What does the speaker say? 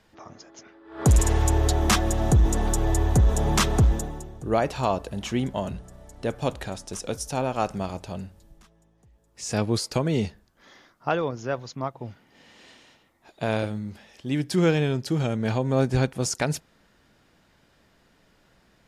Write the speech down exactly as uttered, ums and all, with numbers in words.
setzen. Ride Hard and Dream On, der Podcast des Ötztaler Radmarathon. Servus Tommy. Hallo, servus Marco. Ähm, liebe Zuhörerinnen und Zuhörer, wir haben heute halt was ganz